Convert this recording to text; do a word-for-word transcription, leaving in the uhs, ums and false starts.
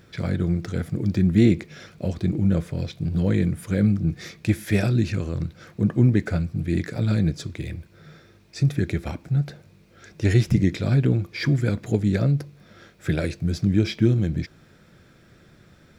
Entscheidungen treffen und den Weg, auch den unerforschten, neuen, fremden, gefährlicheren und unbekannten Weg alleine zu gehen. Sind wir gewappnet? Die richtige Kleidung, Schuhwerk, Proviant? Vielleicht müssen wir Stürme bestehen.